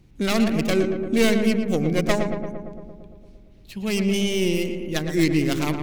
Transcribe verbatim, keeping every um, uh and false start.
แล้วไหนจะเรื่องที่ผมจะต้องช่วยหนี้อย่างอื่นอีกครับ